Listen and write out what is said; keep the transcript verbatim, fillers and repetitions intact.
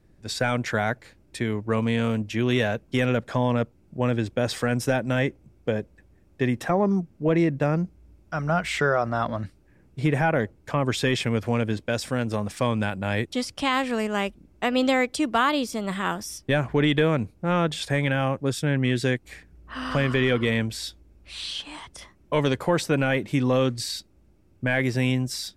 the soundtrack to Romeo and Juliet. He ended up calling up one of his best friends that night, but did he tell him what he had done? I'm not sure on that one. He'd had a conversation with one of his best friends on the phone that night. Just casually, like, I mean, there are two bodies in the house. Yeah, what are you doing? Oh, just hanging out, listening to music, playing video games. Shit. Over the course of the night, he loads magazines